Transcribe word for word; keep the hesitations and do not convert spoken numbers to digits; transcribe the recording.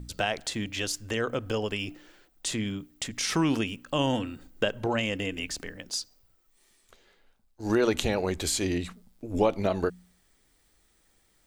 back to just their ability to to truly own that brand and the experience. Really can't wait to see what number